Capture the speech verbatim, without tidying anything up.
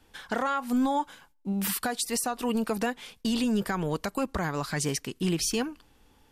равно в качестве сотрудников, да, или никому. Вот такое правило хозяйское. Или всем,